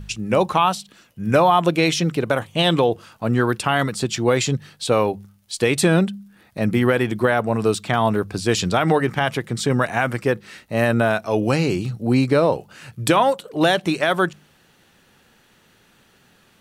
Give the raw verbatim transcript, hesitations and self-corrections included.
No cost, no obligation. Get a better handle on your retirement situation. So stay tuned and be ready to grab one of those calendar positions. I'm Morgan Patrick, consumer advocate, and uh, away we go. Don't let the ever